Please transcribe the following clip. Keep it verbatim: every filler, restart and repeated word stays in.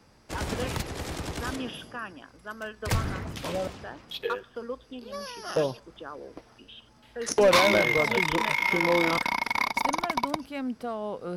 Adres zamieszkania zameldowana w Polsce absolutnie nie musi brać udziału w wpisie. To jest w tym meldunkiem to